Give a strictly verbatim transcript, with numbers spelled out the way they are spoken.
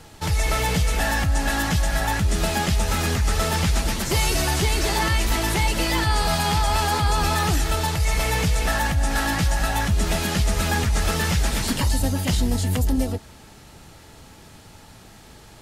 She catches her reflection and she feels the mirror.